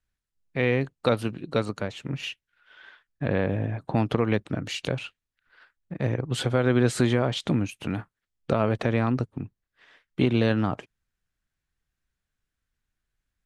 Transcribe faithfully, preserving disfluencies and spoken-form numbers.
E, gazı gazı kaçmış. E, kontrol etmemişler. E, bu sefer de bir de sıcağı açtım üstüne. Daha beter yandık mı? Birilerini arıyor.